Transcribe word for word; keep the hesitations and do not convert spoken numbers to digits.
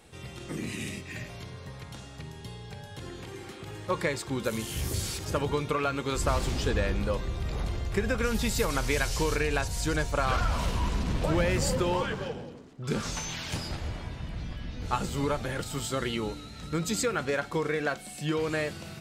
Ok, scusami. Stavo controllando cosa stava succedendo. Credo che non ci sia una vera correlazione fra questo Asura versus Ryu. Non ci sia una vera correlazione